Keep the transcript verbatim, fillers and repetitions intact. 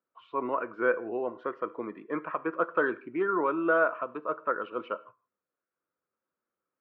خصوصا ان هو اجزاء وهو مسلسل كوميدي، انت حبيت اكتر الكبير ولا حبيت اكتر اشغال شقه؟